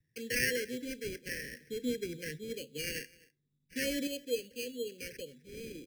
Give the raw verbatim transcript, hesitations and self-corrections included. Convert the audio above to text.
จำได้เลยที่พี่บีมาที่พี่บีมาที่บอกว่าให้รวบรวมข้อมูลมาส่งที่